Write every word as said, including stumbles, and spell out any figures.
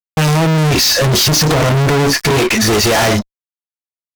Mis yn Llysgwrn Grug Grug ddydd Iau.